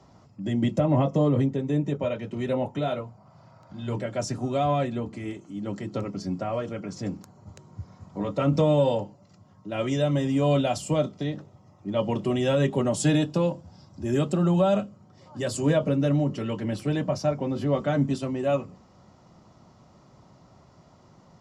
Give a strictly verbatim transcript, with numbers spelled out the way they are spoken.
de invitarnos a todos los intendentes para que tuviéramos claro lo que acá se jugaba y lo que, y lo que esto representaba y representa. Por lo tanto, la vida me dio la suerte y la oportunidad de conocer esto desde otro lugar y a su vez aprender mucho. Lo que me suele pasar cuando llego acá, empiezo a mirar